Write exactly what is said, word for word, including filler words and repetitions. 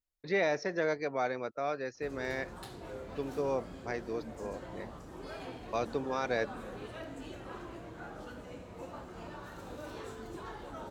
मुझे ऐसे जगह के बारे में बताओ, जैसे मैं, तुम तो भाई दोस्त हो अपने, और तुम वहां रहते